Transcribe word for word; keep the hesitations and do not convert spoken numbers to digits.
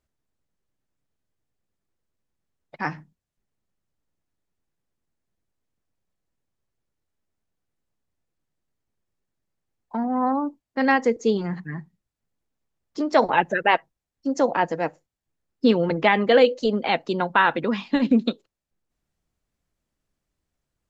ค่ะอ๋อก็น่าจะจริงอะค่ะจิ้งจกอาจจะแบบจิ้งจกอาจจะแบบหิวเหมือนกันก็เลยกินแอบกินน้องปลาไปด้วยอะไรอย่างงี้